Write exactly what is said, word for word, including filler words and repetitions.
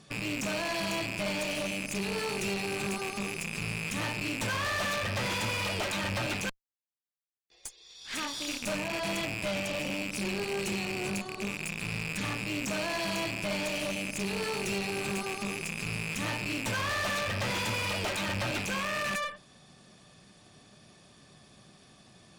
Happy birthday to you. Happy birthday, happy birthday. Happy birthday to you. Happy birthday to you. Happy birthday, happy birthday.